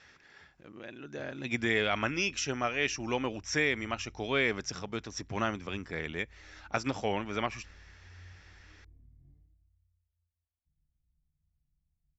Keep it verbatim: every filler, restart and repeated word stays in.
אני לא יודע, נגיד, המנהיג שמראה שהוא לא מרוצה ממה שקורה וצריך הרבה יותר ציפורניים ודברים כאלה, אז נכון, וזה משהו ש...